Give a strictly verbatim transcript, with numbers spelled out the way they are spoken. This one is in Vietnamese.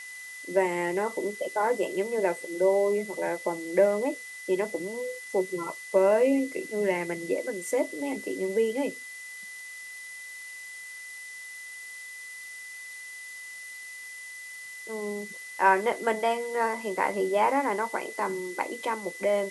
và nó cũng sẽ có dạng giống như là phần đôi hoặc là phần đơn ấy, thì nó cũng phù hợp với kiểu như là mình dễ mình xếp mấy anh chị nhân viên ấy. Ừ. À, mình đang hiện tại thì giá đó là nó khoảng tầm bảy trăm một đêm.